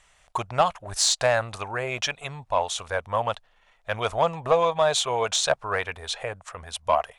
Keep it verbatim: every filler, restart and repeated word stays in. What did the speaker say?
could not withstand the rage and impulse of that moment, and with one blow of my sword separated his head from his body.